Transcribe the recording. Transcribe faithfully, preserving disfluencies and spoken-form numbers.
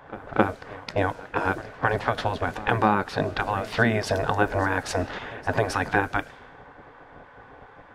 uh, you know, uh, running Pro Tools with M box and double oh threes and eleven racks and, and things like that. But